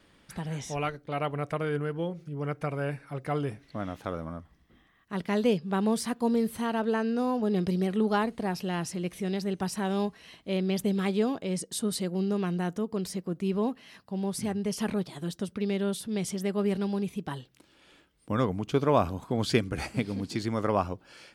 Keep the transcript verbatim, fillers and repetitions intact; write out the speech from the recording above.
Buenas tardes. Hola, Clara, buenas tardes de nuevo y buenas tardes, alcalde. Buenas tardes, Manuel. Alcalde, vamos a comenzar hablando, bueno, en primer lugar, tras las elecciones del pasado eh, mes de mayo, es su segundo mandato consecutivo. ¿Cómo se han desarrollado estos primeros meses de gobierno municipal? Bueno, con mucho trabajo, como siempre, con muchísimo trabajo.